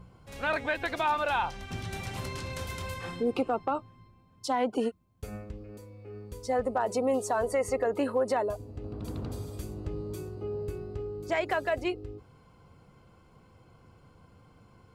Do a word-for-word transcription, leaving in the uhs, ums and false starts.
नरक में तक हमरा उनके पापा चाय दी। जल्दबाजी में इंसान से ऐसी गलती हो जाला। चाय काका जी।